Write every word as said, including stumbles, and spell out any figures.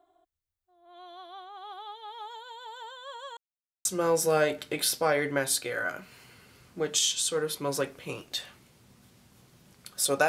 Smells like expired mascara, which sort of smells like paint. So that